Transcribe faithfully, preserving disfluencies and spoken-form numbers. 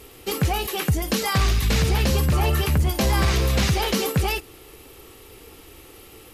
Take it to that. Take it, take it to that. Take it, take